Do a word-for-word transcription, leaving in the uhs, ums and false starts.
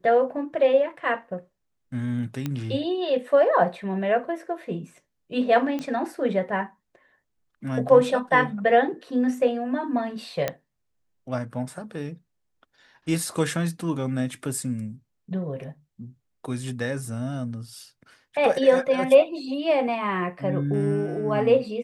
Então eu comprei a capa. Hum, entendi. E foi ótimo, a melhor coisa que eu fiz. E realmente não suja, tá? Mas O bom colchão tá saber. branquinho, sem uma mancha. Uai, bom saber. E esses colchões duram, né? Tipo assim, Dura. coisa de dez anos. Tipo, é, É, e eu tenho é, é, tipo, alergia, né, ácaro? O, o hum, alergista